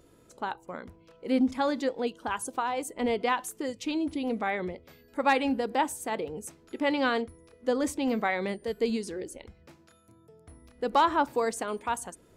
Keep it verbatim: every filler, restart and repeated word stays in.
platform. It intelligently classifies and adapts to the changing environment, providing the best settings depending on the listening environment that the user is in. The Baja four sound processor